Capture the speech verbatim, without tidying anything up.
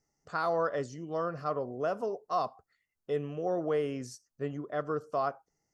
power as you learn how to level up in more ways than you ever thought